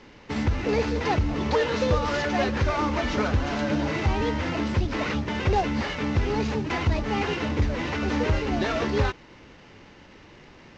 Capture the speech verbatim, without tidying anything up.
Listen up. When a star in that common track. No, listen to my daddy and Kurt. Listen to